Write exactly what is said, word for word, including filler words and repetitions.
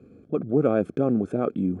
What would I have done without you?